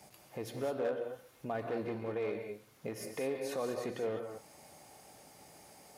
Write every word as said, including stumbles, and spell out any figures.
His brother, Michael D. Murray, is State Solicitor.